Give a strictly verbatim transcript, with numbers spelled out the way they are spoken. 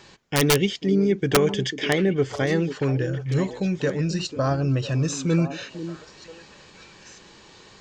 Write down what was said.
Eine Richtlinie bedeutet keine Befreiung von der Wirkung der unsichtbaren Mechanismen,